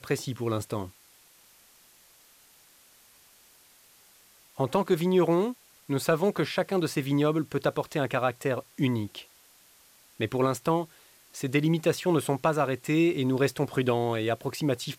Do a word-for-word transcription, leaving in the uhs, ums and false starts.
précis pour l'instant. En tant que vigneron, nous savons que chacun de ces vignobles peut apporter un caractère unique. Mais pour l'instant, ces délimitations ne sont pas arrêtées et nous restons prudents et approximatifs